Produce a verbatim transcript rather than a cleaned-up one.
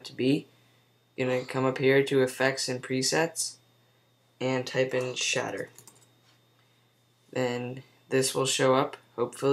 to be. You're going to come up here to Effects and Presets and type in Shatter. Then this will show up, hopefully.